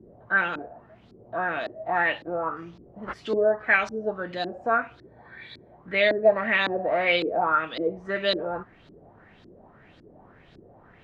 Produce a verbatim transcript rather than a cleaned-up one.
uh, uh, at um, Historic Houses of Odessa. They're going to have a um, exhibit on